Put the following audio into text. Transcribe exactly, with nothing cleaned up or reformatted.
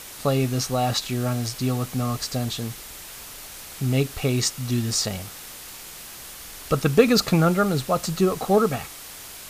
play this last year on his deal with no extension. Make Pace do the same. But the biggest conundrum is what to do at quarterback.